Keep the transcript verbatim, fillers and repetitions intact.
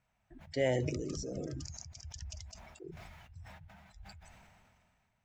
Deadly zone.